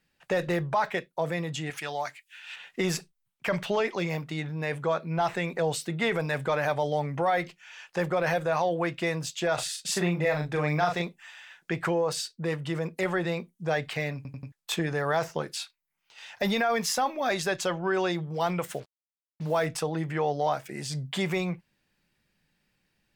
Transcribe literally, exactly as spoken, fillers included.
Their, their bucket of energy, if you like, is completely emptied and they've got nothing else to give, and they've got to have a long break. They've got to have their whole weekends just sitting down and doing nothing because they've given everything they can to their athletes. And, you know, in some ways, that's a really wonderful way to live your life, is giving